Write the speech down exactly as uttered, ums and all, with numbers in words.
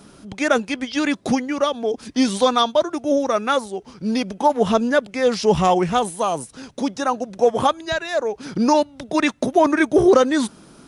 bwira ngo ibyo uri kunyuramo izo ntambara uri guhura nazo nibwo buhamya bw'ejo hawe hazaza kugira ngo ubwo buhamya rero nubwo uri kubona uri guhura n'izo